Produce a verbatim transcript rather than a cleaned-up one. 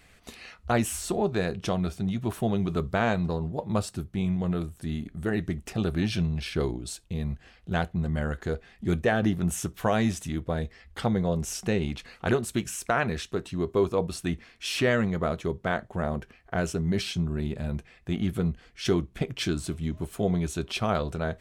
I saw there, Jonathan, you performing with a band on what must have been one of the very big television shows in Latin America. Your dad even surprised you by coming on stage. I don't speak Spanish, but you were both obviously sharing about your background as a missionary, and they even showed pictures of you performing as a child. And I,